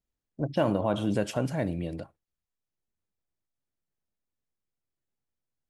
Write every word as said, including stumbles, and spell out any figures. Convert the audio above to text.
那这样的话就是在川菜里面的。